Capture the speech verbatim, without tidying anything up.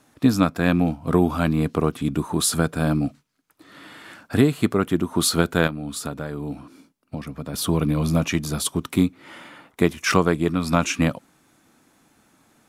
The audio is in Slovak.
Dnes na tému rúhanie proti Duchu Svätému. Hriechy proti Duchu Svätému sa dajú, môžem povedať, súrne označiť za skutky, keď človek jednoznačne